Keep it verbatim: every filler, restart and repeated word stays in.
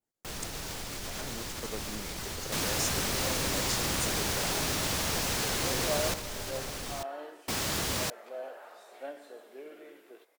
Muito probabilmente atravessa a sense of duty to